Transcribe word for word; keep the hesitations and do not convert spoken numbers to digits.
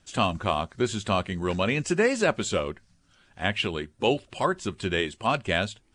It's Tom Cock. This is Talking Real Money. In today's episode, actually both parts of today's podcast,